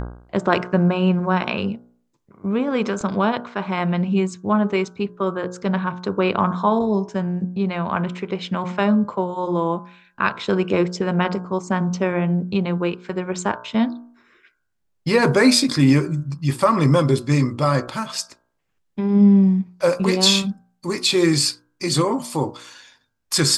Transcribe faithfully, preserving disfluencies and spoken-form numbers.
as like the main way really doesn't work for him. And he's one of those people that's going to have to wait on hold and, you know, on a traditional phone call, or actually go to the medical center and, you know, wait for the reception. Yeah, basically your, your family member's being bypassed, mm, uh, which yeah. which is is awful. To